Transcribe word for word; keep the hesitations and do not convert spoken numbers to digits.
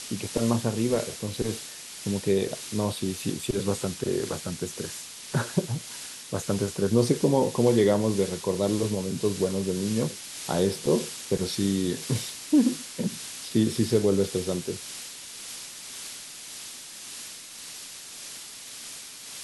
y que están más arriba. Entonces, como que, no, sí, sí, sí es bastante, bastante estrés. Bastante estrés. No sé cómo, cómo llegamos de recordar los momentos buenos del niño a esto, pero sí, sí, sí se vuelve estresante.